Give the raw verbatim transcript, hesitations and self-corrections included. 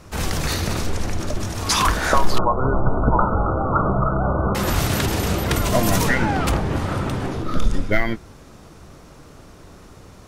Oh my goodness. Down.